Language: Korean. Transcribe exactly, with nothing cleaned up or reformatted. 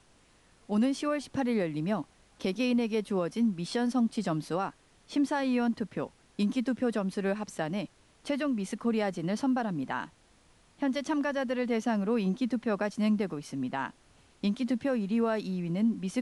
오는 시월 십팔일 열리며 개개인에게 주어진 미션 성취 점수와 심사위원 투표, 인기투표 점수를 합산해 최종 미스코리아진을 선발합니다. 현재 참가자들을 대상으로 인기투표가 진행되고 있습니다. 인기투표 일 위와 이 위는 미스